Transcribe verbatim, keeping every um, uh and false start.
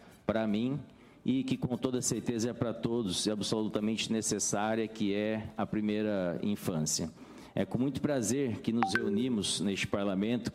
para mim e que com toda certeza é para todos absolutamente necessária, que é a primeira infância. É com muito prazer que nos reunimos neste parlamento